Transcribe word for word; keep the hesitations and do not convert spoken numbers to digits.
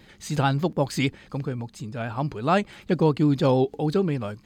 史坦福博士，咁佢目前就係坎培拉一個叫做澳洲未來